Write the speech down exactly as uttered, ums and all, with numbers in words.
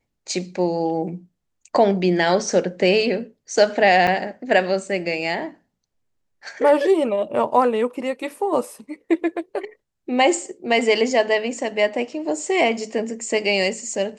Tipo, combinar o sorteio só pra, pra você ganhar? Imagina, eu- olha, eu queria que fosse. Mas, mas eles já devem saber até quem você é, de tanto que você ganhou esse sorteio.